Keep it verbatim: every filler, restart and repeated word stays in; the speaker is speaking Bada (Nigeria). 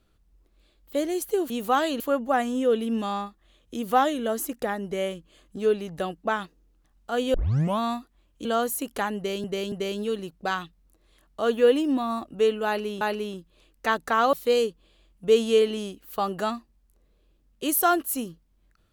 Filistin ivang ifue buang yoli mo, ivang ilosi kande yoli dongpa, oyo mo ilosi kande de yoli kpa, oyoli mo beluali kakao fe beyeli fongan, isonti